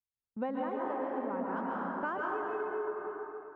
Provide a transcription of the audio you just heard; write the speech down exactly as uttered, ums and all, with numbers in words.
વેલાઈ કરવા કારકિર્દી